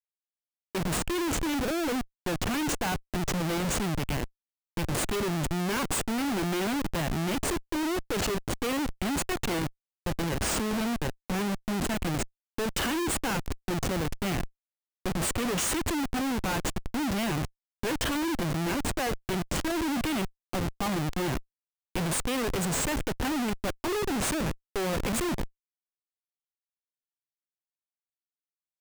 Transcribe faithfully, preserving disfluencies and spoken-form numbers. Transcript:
If the students leave early, their time stops until they ascend again. If a student is not seen in a manner that makes it beneficial to students and instructors that they have seen them for twenty seconds, their time stops until they stand. If a student sits in the polling box between jams, their time does not start until the beginning of the following jam. If a student is assessed for penalties but only been served, for example,